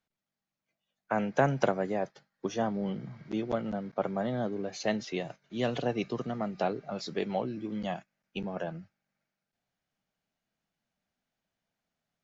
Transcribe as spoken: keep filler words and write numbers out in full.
En tant treballat, pujar amunt, viuen en permanent adolescència i el rèdit ornamental els ve molt llunyà, i moren.